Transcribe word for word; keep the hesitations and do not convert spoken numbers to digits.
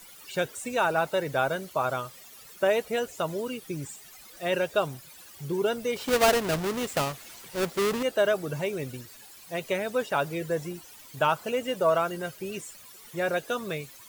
शख़्सी आलातर इदारनि पारां तइ थियल समूरी फ़ीस ऐं रक़म दूरंदेशीअ वारे नमूने सां ऐं पूरीअ तरह ॿुधाई वेंदी ऐं कंहिं बि शागिर्द जी दाख़िले जे दौरान इन फ़ीस या रक़म में